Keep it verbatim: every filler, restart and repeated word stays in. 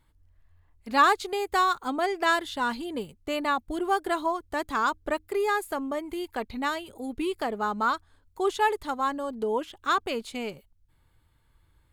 રાજનેતા અમલદારશાહીને તેના પૂર્વગ્રહો તથા પ્રક્રિયા સંબંધી કઠણાઈ ઊભી કરવામાં કુશળ થવાનો દોષ આપે છે.